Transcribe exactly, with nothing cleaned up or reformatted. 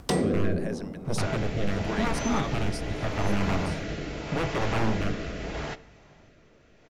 but that hasn't been decided yet. The Braves obviously have